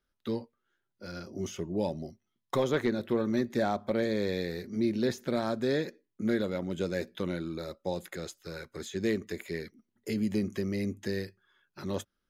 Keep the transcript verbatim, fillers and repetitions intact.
eh, un solo uomo, cosa che naturalmente apre mille strade. Noi l'avevamo già detto nel podcast precedente che evidentemente a nostro